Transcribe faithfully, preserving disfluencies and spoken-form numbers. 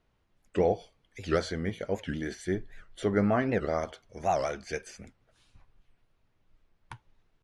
Doch ich lasse mich auf die Liste zur Gemeinderatwahl setzen.